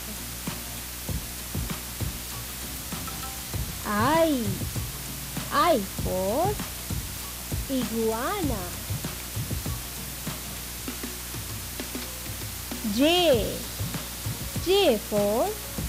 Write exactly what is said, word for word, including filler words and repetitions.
I. I for iguana. J. J for